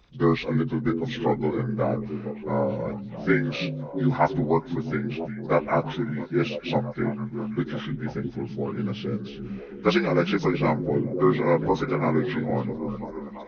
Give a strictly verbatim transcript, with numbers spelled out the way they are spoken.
there's a little bit of struggle in that uh, things, you have to work for things that actually is something that you should be thankful for in a sense. Kasi nga, like say for example, there's a perfect analogy on